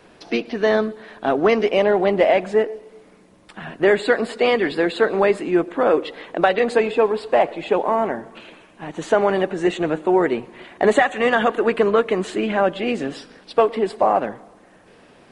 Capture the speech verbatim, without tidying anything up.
speak to them, uh, when to enter, when to exit. There are certain standards, there are certain ways that you approach, and by doing so you show respect, you show honor uh, to someone in a position of authority. And this afternoon I hope that we can look and see how Jesus spoke to his Father.